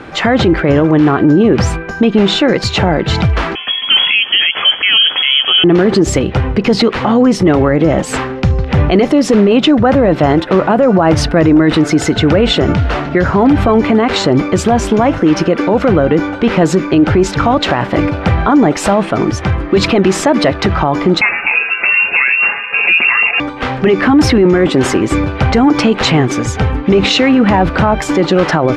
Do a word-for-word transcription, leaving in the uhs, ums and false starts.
Charging cradle when not in use, making sure it's charged. An emergency, because you'll always know where it is. And if there's a major weather event or other widespread emergency situation, your home phone connection is less likely to get overloaded because of increased call traffic, unlike cell phones, which can be subject to call congestion. When it comes to emergencies, don't take chances. Make sure you have Cox Digital Telephone.